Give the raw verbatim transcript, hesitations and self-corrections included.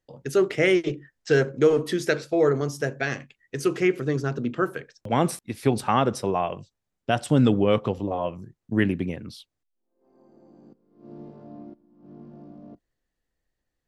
It's okay to go two steps forward and one step back. It's okay for things not to be perfect. Once it feels harder to love, that's when the work of love really begins.